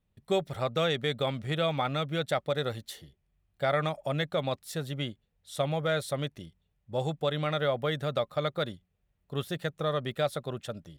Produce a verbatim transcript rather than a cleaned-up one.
ଇକୋପ୍ ହ୍ରଦ ଏବେ ଗମ୍ଭୀର ମାନବୀୟ ଚାପରେ ରହିଛି, କାରଣ ଅନେକ ମତ୍ସ୍ୟଜୀବୀ ସମବାୟ ସମିତି ବହୁ ପରିମାଣରେ ଅବୈଧ ଦଖଲ କରି କୃଷିକ୍ଷେତ୍ରର ବିକାଶ କରୁଛନ୍ତି ।